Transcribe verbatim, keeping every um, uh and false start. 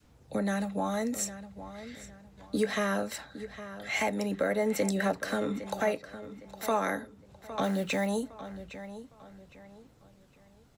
or Nine of Wands, you have had many burdens and you have come quite far on your journey.